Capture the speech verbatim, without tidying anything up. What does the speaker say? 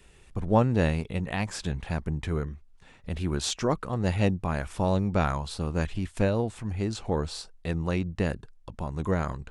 But one day an accident happened to him, and he was struck on the head by a falling bough, so that he fell from his horse and lay dead upon the ground.